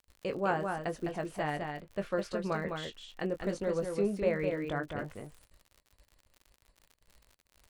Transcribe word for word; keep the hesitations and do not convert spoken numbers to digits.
It was, it was as we as have we said, said, the first of March, March and the prisoner, and the prisoner was soon buried, buried in darkness. darkness.